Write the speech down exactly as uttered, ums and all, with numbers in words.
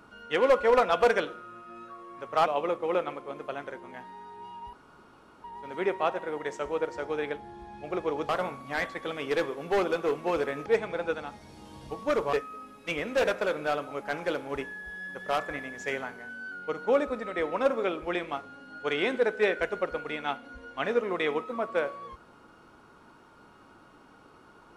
எவ்வளவுக்கு எவ்வளவு நபர்கள் இந்த பிரார்த்தனை அவ்வளவுக்கு எவ்வளவு நமக்கு வந்து பலன் இருக்குங்க. இந்த வீடியோ பார்த்துட்டு இருக்கக்கூடிய சகோதர சகோதரிகள், உங்களுக்கு ஒரு உதாரணம், ஞாயிற்றுக்கிழமை இரவு ஒன்பதுல இருந்து ஒன்பது ரெண்டு வேகம் இருந்ததுன்னா ஒவ்வொரு நீங்க எந்த இடத்துல இருந்தாலும் உங்க கண்களை மூடி இந்த பிரார்த்தனை நீங்க செய்யலாங்க. ஒரு கோழி குஞ்சினுடைய உணர்வுகள் மூலியமா ஒரு இயந்திரத்தையே கட்டுப்படுத்த முடியும்னா மனிதர்களுடைய ஒட்டுமொத்த